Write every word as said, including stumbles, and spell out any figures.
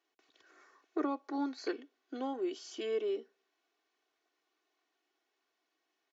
рапунцель новые серии